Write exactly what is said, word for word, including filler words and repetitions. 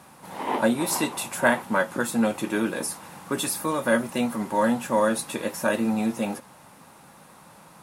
I used it to track my personal to-do list, which is full of everything from boring chores to exciting new things.